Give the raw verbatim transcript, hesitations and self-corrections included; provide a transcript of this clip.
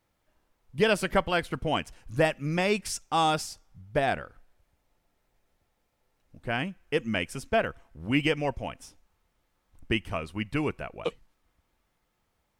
get us a couple extra points. That makes us better. Okay? It makes us better. We get more points because we do it that way.